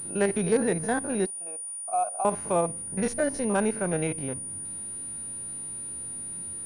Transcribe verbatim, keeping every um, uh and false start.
like you gave the example yesterday uh, of uh, dispensing money from an A T M.